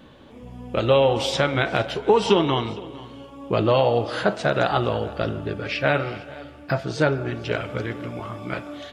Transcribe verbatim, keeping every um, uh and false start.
ولا سمعت اذن ولا خطر علی قلب بشر افضل من جعفر ابن محمد.